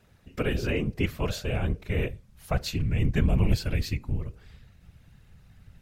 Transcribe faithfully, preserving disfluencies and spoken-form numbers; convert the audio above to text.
presenti, forse anche facilmente, ma non ne sarei sicuro.